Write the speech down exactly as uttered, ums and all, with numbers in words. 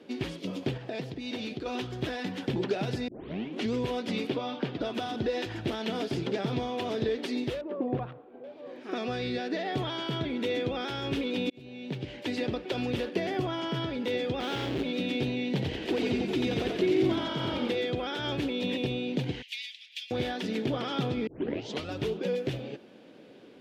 Espirico, eh, Bugazi, you want it for the baby, Manosi, Gamo, Leti. I'm a day one, they want me. Is your bottom with the day one, they want me. When you move your body, one, they want me. When I see one, so I go back.